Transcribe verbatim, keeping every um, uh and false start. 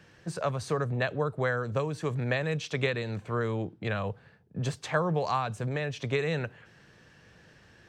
of a sort of network where those who have managed to get in through, you know, just terrible odds have managed to get in.